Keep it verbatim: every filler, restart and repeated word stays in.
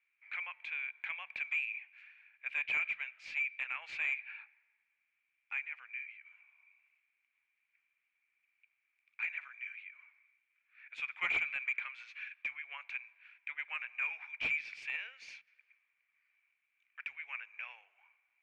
come up to come up to me at that judgment seat, and I'll say, I never knew you. I never knew you. And so the question then becomes is, do we want to do we want to know who Jesus is? Or do we want to know